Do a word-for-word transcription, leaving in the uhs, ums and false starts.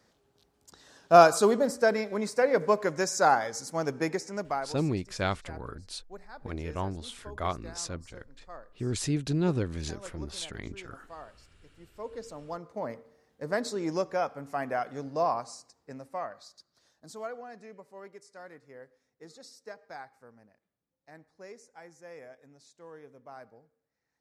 Uh, so we've been studying, when you study a book of this size, it's one of the biggest in the Bible. Some weeks afterwards, when he had almost forgotten the subject, he received another visit from the stranger. If you focus on one point, eventually you look up and find out you're lost in the forest. And so what I want to do before we get started here is just step back for a minute and place Isaiah in the story of the Bible